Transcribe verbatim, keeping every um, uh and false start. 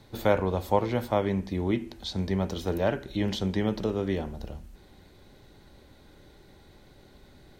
Un ferro de forja fa vint-i-huit centímetres de llarg i un centímetre de diàmetre.